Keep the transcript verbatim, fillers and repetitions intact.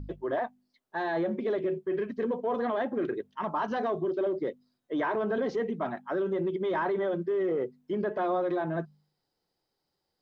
கூட எம்பிக்களை பெற்றுட்டு திரும்ப போறதுக்கான வாய்ப்புகள் இருக்கு. ஆனா பாஜகவை பொறுத்த அளவுக்கு யார் வந்தாலுமே சேர்த்திப்பாங்க. அதுல வந்து என்னைக்குமே யாரையுமே வந்து தீண்ட தகவல்களா நினைச்சு